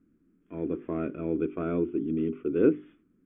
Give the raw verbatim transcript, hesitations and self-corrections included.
all the fi all the files that you need for this.